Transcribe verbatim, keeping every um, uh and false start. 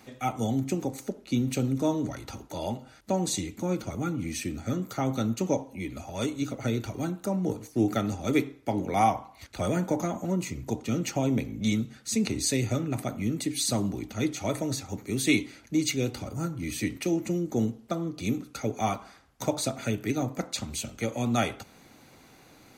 押往中國福建晉江圍頭港，當時該台灣漁船響靠近中國沿海以及係台灣金門附近海域捕撈。台灣國家安全局長蔡明彥星期四響立法院接受媒體採訪時候表示，呢次嘅台灣漁船遭中共登檢扣押，確實係比較不尋常嘅案例。